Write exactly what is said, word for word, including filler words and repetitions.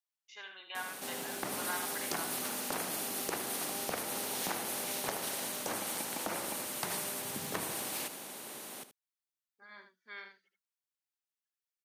Social media में presence बनाना पड़ेगा। हम्म हम्म